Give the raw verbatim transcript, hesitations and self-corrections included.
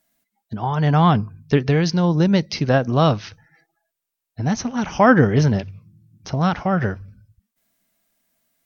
And on and on. There, there is no limit to that love. And that's a lot harder, isn't it? It's a lot harder.